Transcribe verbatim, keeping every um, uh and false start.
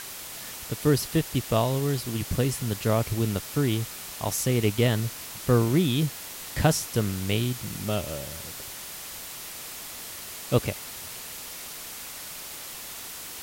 The first fifty followers will be placed in the draw to win the free, I'll say it again, free custom-made mug. Okay.